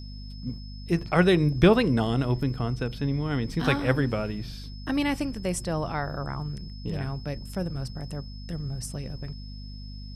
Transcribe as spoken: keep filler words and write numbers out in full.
it, are they building non-open concepts anymore? I mean, it seems um, like everybody's. I mean, I think that they still are around, yeah. you know, but for the most part, they're they're mostly open.